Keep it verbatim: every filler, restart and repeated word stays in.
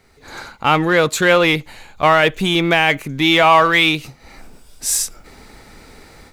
I'm real Trilly. R I P Mac D R E.